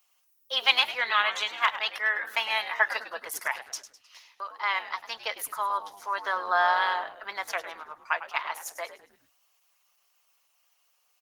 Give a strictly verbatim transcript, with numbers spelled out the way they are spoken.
Even if you're not a Jen Hatmaker fan, her cookbook is great. Um, I think it's called For the Love, I mean, that's our name of a podcast, but